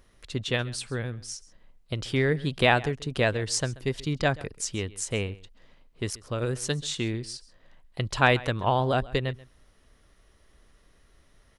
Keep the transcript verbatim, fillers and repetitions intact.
to Jem's rooms, and here he gathered together some fifty ducats he had saved, his clothes and shoes, and tied them all up in a